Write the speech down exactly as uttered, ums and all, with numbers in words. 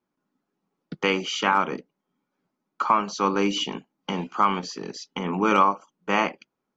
They shouted consolation and promises, and went off back